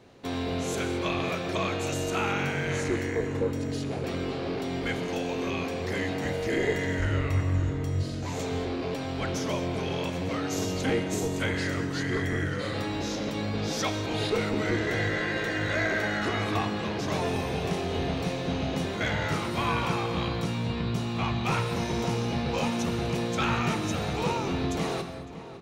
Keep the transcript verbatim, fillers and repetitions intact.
Set my cards aside. Set my cards aside. Before the game begins. When trouble first takes their ears. Shuffle them in. Cause I'm the trouble. Am I? I'm not multiple times.